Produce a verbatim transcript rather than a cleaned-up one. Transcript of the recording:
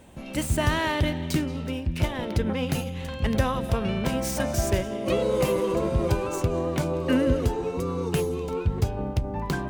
decided to be kind to me and offer me success. Mm.